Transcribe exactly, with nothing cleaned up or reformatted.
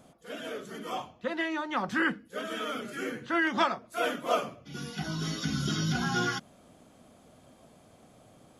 天天有青蛙，天天有鸟吃，天天有鸡。生日快乐，生日快乐。